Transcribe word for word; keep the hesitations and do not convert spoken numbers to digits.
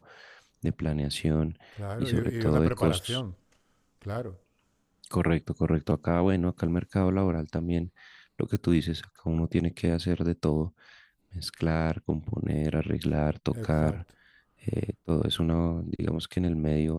de planeación Claro, y y, sobre y todo una de costos. preparación, claro. Correcto, correcto. Acá, bueno, acá el mercado laboral también, lo que tú dices, acá uno tiene que hacer de todo, mezclar, componer, arreglar, tocar, Exacto. eh, todo es una, digamos que en el medio